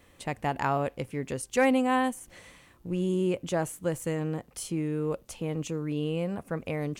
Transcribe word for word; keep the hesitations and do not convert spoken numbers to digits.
check that out if you're just joining us. We just listened to Tangerine from Aaron